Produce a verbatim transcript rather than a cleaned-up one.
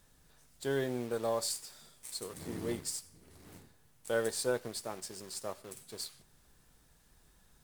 during the last sort of few weeks, various circumstances and stuff have just